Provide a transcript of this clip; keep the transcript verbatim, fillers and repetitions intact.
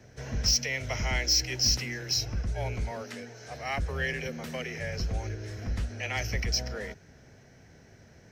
stand behind skid steers on the market. I've operated it, my buddy has one, and I think it's great.